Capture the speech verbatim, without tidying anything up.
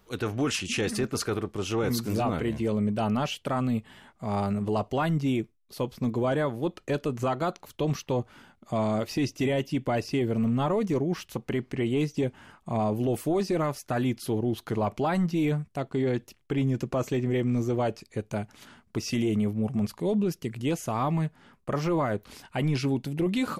Это в большей части этнос, который проживает в Скандинавии. За пределами, да, нашей страны, в Лапландии. Собственно говоря, вот эта загадка в том, что все стереотипы о северном народе рушатся при приезде в Лоф-озеро, в столицу русской Лапландии, так ее принято в последнее время называть, это поселение в Мурманской области, где саамы проживают. Они живут и в других